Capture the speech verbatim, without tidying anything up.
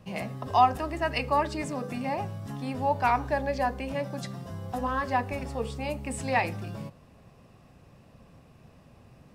है। अब औरतों के साथ एक और चीज़ होती है कि वो काम करने जाती है, कुछ वहाँ जाके सोचती हैं किस लिए आई थी।